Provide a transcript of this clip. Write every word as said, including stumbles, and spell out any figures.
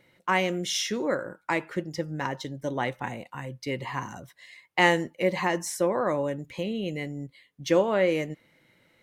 I am sure I couldn't have imagined the life I, I did have. And it had sorrow and pain and joy. And